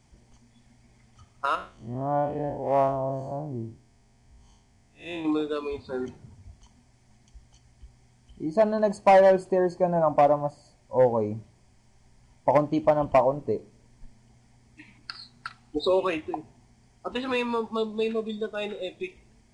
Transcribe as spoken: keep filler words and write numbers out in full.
Ha? Eh, mga minsan. Isa na nag-spiral stairs ka na lang para mas okay. Pakunti pa ng pakunti. Mas okay ito eh. At least may, may, may mabuild na tayo ng epic.